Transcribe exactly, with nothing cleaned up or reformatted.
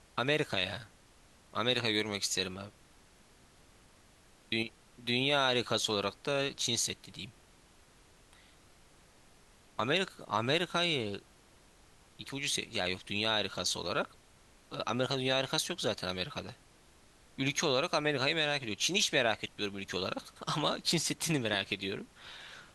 Amerika ya. Amerika görmek isterim abi. Dü- Dünya harikası olarak da Çin Seddi diyeyim. Amerika Amerika'yı iki ucu se- ya yok, dünya harikası olarak. e, Amerika dünya harikası yok zaten Amerika'da. Ülke olarak Amerika'yı merak ediyor. Çin'i hiç merak etmiyorum ülke olarak ama Çin Seddi'ni merak ediyorum.